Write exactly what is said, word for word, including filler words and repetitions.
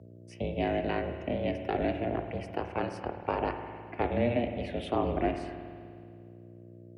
Sigue adelante y establece una pista falsa para Khalil y sus hombres.